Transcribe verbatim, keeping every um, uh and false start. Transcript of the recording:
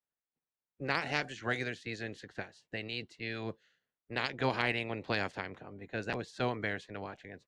not have just regular season success. They need to not go hiding when playoff time comes, because that was so embarrassing to watch against